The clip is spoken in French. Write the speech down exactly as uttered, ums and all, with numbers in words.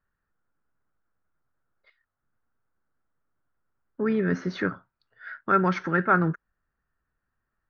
Oui, bah, c'est sûr. Ouais, moi, je pourrais pas non plus.